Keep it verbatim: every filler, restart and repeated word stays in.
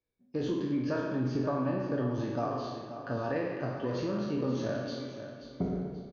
És utilitzat principalment per musicals, cabaret, actuacions i concerts.